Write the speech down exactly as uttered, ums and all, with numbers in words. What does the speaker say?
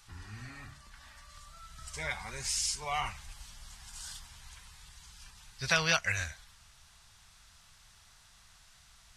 嗯，这俩的丝袜，这带有眼儿的。